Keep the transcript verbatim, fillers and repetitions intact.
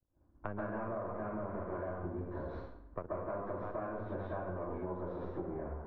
Anava al camp a preparar collites, per tal que els pares deixaren els joves estudiar.